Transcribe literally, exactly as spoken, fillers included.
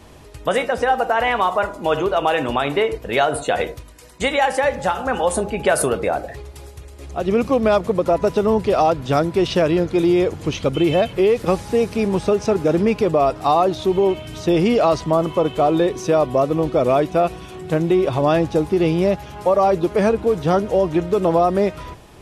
मज़ीद तफसीलात बता रहे हैं वहां पर मौजूद हमारे नुमाइंदे रियाज शाहिद। जी रियाज शाहिद, झांग में मौसम की क्या सूरत हाल है? आज बिल्कुल मैं आपको बताता चलूं कि आज झांग के शहरियों के लिए खुशखबरी है। एक हफ्ते की मुसलसल गर्मी के बाद आज सुबह से ही आसमान पर काले स्याह बादलों का राज था। ठंडी हवाएं चलती रही हैं और आज दोपहर को झांग और गिरदो नवा में